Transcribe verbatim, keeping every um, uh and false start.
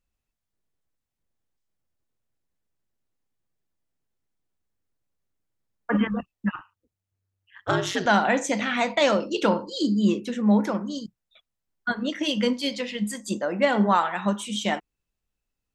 我觉得，嗯，是的，而且它还带有一种意义，就是某种意义。嗯，你可以根据就是自己的愿望，然后去选。